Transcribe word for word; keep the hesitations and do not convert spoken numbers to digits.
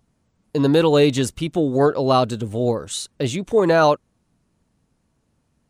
in the Middle Ages, people weren't allowed to divorce. As you point out,